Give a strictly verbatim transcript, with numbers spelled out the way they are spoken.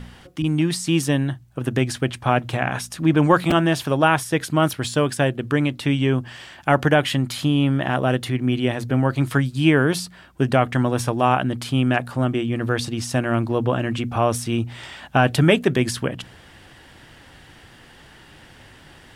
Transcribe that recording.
the new season of the Big Switch podcast. We've been working on this for the last six months. We're so excited to bring it to you. Our production team at Latitude Media has been working for years with Doctor Melissa Lott and the team at Columbia University Center on Global Energy Policy uh, to make the Big Switch.